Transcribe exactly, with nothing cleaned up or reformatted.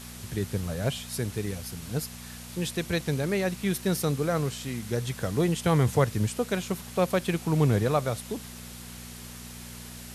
prieteni la Iași, Senteria se numesc. Sunt niște prieteni de-a mei, adică Iustin Sânduleanu și gagica lui, niște oameni foarte mișto care și-au făcut o afacere cu lumânări. El avea stud,